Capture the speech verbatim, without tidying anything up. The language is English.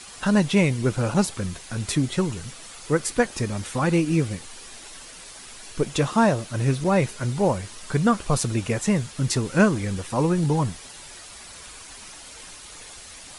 Hannah Jane, with her husband and two children, were expected on Friday evening. But Jehiel and his wife and boy could not possibly get in until early in the following morning.